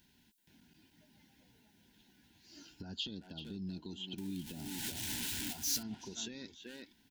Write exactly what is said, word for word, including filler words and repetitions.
La CETA venne costruita a San José